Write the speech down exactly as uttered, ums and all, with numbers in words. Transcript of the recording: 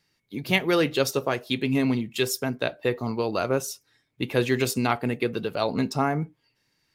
you can't really justify keeping him when you just spent that pick on Will Levis, because you're just not going to give the development time.